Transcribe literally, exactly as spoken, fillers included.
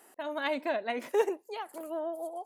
ทำไมเกิดอะไรขึ้นอยากรู้